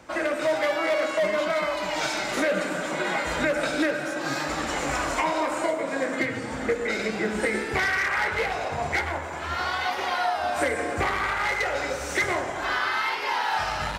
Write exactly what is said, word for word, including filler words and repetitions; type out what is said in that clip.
Listen, listen. All smokers in this bitch, let me hear you say fire! Come on! Say fire! Come on!